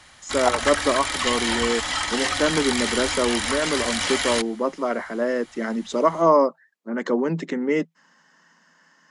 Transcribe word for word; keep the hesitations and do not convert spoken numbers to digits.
ببدأ أحضر و- ومهتم بالمدرسة وبنعمل أنشطة وبطلع رحلات، يعني بصراحة أنا كونت كمية